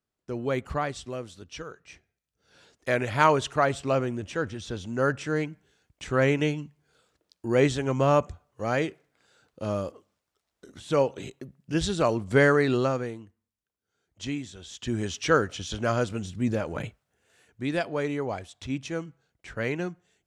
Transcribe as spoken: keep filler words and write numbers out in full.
the way Christ loves the church. And how is Christ loving the church? It says nurturing, training, raising them up, right? Uh, so this is a very loving Jesus to his church. It says, now husbands, be that way. Be that way to your wives. Teach them, train them,